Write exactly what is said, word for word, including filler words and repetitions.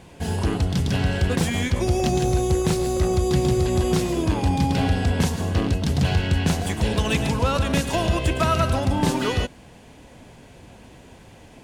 Du coup, tu cours dans les couloirs du métro, tu pars à ton bout.